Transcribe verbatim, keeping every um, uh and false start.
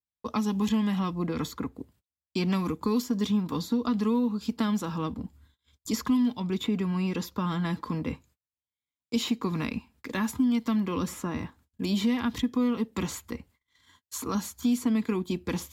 a zabořil mi hlavu do rozkroku. Jednou rukou se držím vozu a druhou ho chytám za hlavu. Tisknu mu obličej do mojí rozpálené kundy. Je šikovnej, krásně mě tam dole saje. Líže a připojil i prsty. Slastí se mi kroutí prsty